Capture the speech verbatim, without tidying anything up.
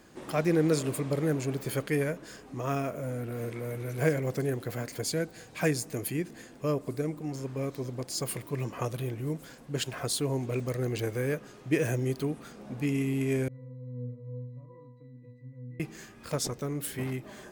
قاعدين ننزلوا في البرنامج والاتفاقية مع الهيئة الوطنية لمكافحة الفساد حيز التنفيذ، وهو قدامكم الضباط وضباط الصف كلهم حاضرين اليوم باش نحسوهم بهالبرنامج هذايا بأهميته، ب خاصة في